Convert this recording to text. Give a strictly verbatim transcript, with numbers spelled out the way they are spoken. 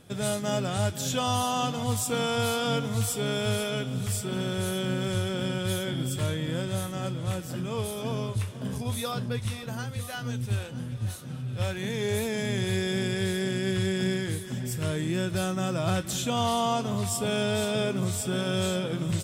دم العطشان حسین حسین حسین سیدنا المظلوم. خوب یاد بگیر همین دمته غریب سیدنا العطشان حسین حسین